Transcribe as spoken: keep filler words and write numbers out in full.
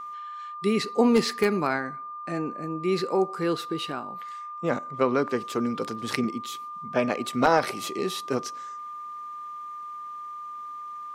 Die is onmiskenbaar en, en die is ook heel speciaal. Ja, wel leuk dat je het zo noemt, dat het misschien iets, bijna iets magisch is. Dat